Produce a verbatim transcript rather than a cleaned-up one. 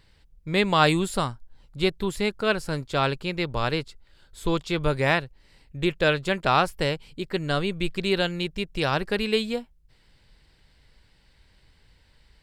में मायूस आं जे तुसें घर संचालकें दे बारे च सोचे बगैर डिटर्जैंट आस्तै इक नमीं बिक्करी रणनीति त्यार करी लेई ऐ।